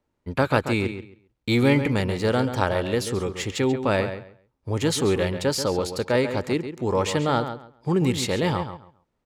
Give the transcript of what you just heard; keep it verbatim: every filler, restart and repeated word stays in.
इव्हेंटाखातीर event मॅनेजरान थारायल्ले सुरक्षेचे उपाय म्हज्या सोयऱ्यांच्या सवस्तकायेखातीर पुरोशे नात म्हूण निरशेलें हांव.